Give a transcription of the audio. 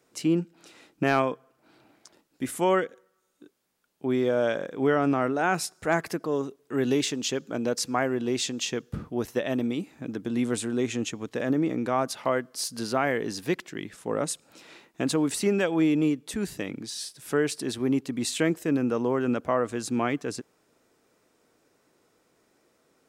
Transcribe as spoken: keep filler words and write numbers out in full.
eighteen. Now, before we uh, we're on our last practical relationship, and that's my relationship with the enemy, and the believer's relationship with the enemy, and God's heart's desire is victory for us. And so we've seen that we need two things. The first is we need to be strengthened in the Lord and the power of His might, as it